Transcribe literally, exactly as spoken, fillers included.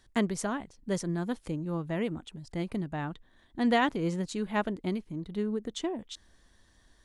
And besides, there's another thing you're very much mistaken about, and that is that you haven't anything to do with the church.